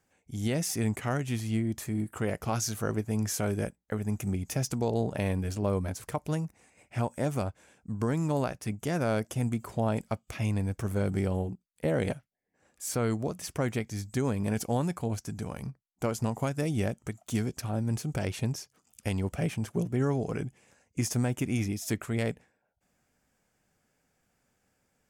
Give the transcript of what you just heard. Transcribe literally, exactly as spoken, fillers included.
Yes, it encourages you to create classes for everything so that everything can be testable and there's low amounts of coupling. However, bringing all that together can be quite a pain in the proverbial area. So what this project is doing, and it's on the course to doing, though it's not quite there yet, but give it time and some patience, and your patience will be rewarded, is to make it easy. It's to create